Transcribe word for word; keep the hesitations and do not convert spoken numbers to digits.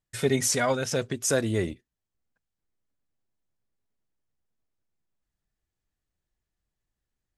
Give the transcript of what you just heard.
Diferencial dessa pizzaria aí.